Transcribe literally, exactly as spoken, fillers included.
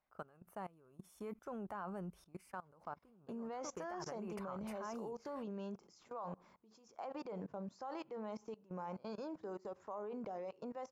可能在有一些重大问题上的话，并没有特别大的立场差异。Investor sentiment has also remained strong, which is evident from solid domestic demand and inflows of foreign direct investment.